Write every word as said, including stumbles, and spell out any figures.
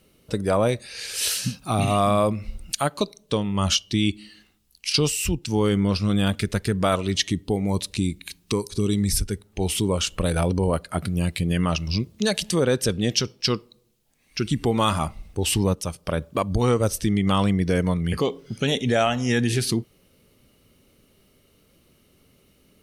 tak ďalej. A ako to máš ty? Čo sú tvoje možno nejaké také barličky, pomôcky, kto, ktorými sa tak posúvaš vpred, alebo ak, ak nejaké nemáš, možno nejaký tvoj recept, niečo, čo, čo ti pomáha posúvať sa vpred a bojovať s tými malými démonmi? Jako úplně ideální je, když je soup.